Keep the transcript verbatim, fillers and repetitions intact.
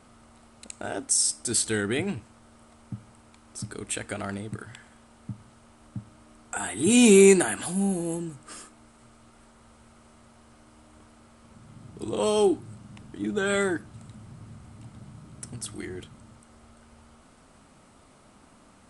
That's disturbing. Let's go check on our neighbor. Eileen, I'm home. Hello? Are you there? That's weird.